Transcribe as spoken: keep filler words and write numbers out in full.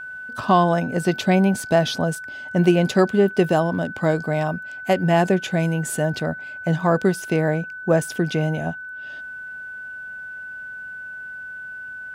Calling is a training specialist in the Interpretive Development Program at Mather Training Center in Harpers Ferry, West Virginia.